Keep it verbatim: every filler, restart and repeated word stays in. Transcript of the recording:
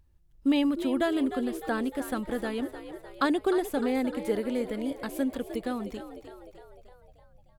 మేము చూడాలనుకున్న స్థానిక సంప్రదాయం అనుకున్న సమయానికి జరగలేదని అసంతృప్తిగా ఉంది.